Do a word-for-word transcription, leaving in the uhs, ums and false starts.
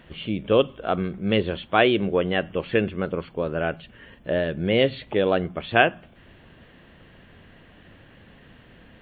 Així i tot, amb més espai, hem guanyat dos-cents metres quadrats eh, més que l'any passat.